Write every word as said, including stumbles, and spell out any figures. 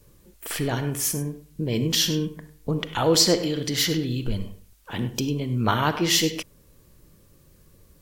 Pflanzen, Menschen und Außerirdische leben, an denen magische